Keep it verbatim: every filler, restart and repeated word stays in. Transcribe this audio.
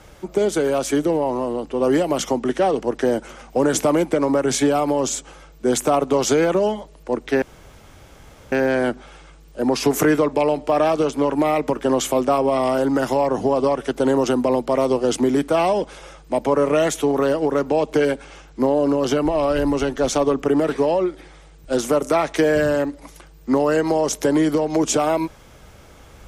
Antes eh, ha sido todavía más complicado porque honestamente no merecíamos de estar dos cero porque eh, hemos sufrido el balón parado, es normal porque nos faltaba el mejor jugador que tenemos en balón parado que es Militao, pero por el resto un, re, un rebote, no nos hemos, hemos encasado el primer gol. Es verdad que no hemos tenido mucha hambre